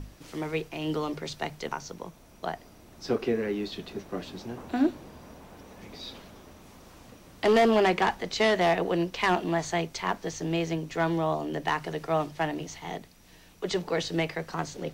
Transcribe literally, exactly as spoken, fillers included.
from every angle and perspective possible. What? It's okay that I used your toothbrush, isn't it? Mm-hmm. Thanks. And then when I got the chair there, it wouldn't count unless I tapped this amazing drum roll in the back of the girl in front of me's head, which of course would make her constantly